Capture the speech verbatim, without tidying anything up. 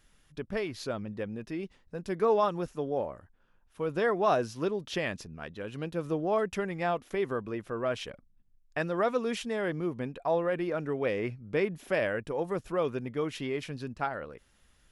to pay some indemnity than to go on with the war, for there was little chance, in my judgment, of the war turning out favorably for Russia, and the revolutionary movement already underway bade fair to overthrow the negotiations entirely.